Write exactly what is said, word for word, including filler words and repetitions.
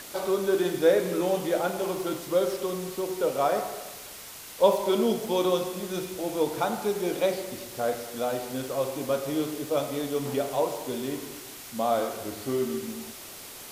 Stunde denselben Lohn wie andere für zwölf Stunden Schufterei. Oft genug wurde uns dieses provokante Gerechtigkeitsgleichnis aus dem Matthäus-Evangelium hier ausgelegt, mal beschönigend,